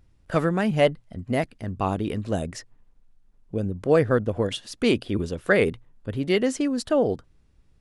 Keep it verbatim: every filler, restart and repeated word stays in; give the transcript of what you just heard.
Cover my head and neck and body and legs." When the boy heard the horse speak, he was afraid, but he did as he was told.